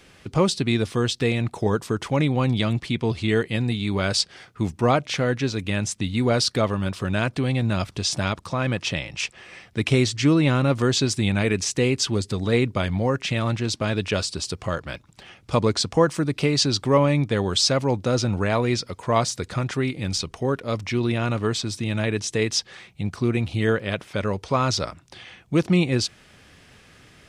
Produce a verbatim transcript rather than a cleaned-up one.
Supposed to be the first day in court for twenty-one young people here in the U S who've brought charges against the U S government for not doing enough to stop climate change. The case Juliana versus the United States was delayed by more challenges by the Justice Department. Public support for the case is growing. There were several dozen rallies across the country in support of Juliana versus the United States, including here at Federal Plaza. With me is